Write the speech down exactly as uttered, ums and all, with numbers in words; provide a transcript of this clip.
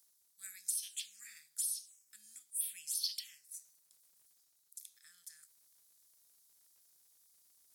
wearing such rags and not freeze to death? Aldo.